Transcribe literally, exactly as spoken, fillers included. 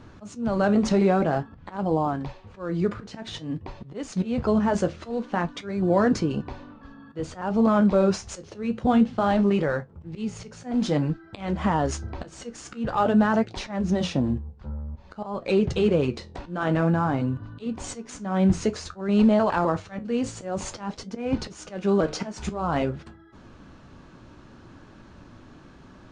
two thousand eleven Toyota Avalon. For your protection, this vehicle has a full factory warranty. This Avalon boasts a three point five liter V six engine and has a six speed automatic transmission. Call eight eight eight, nine oh nine, eight six nine six or email our friendly sales staff today to schedule a test drive.